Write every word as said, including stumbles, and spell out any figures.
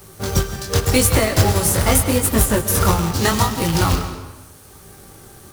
Vi ste uz S B S na srpskom, na mobilnom.